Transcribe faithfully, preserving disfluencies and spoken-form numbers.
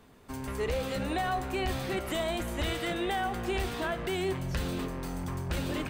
Среди мелких идей, среди мелких обид и